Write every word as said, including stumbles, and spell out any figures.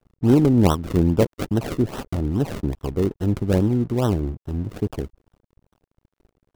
Newman Noggs inducted Missus and Miss Nickleby into their new dwelling in the city.